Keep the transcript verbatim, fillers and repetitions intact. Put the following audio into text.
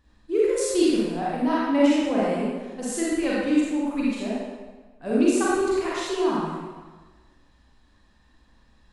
You can speak of her in that measured way as simply a beautiful creature, only something to catch the eye.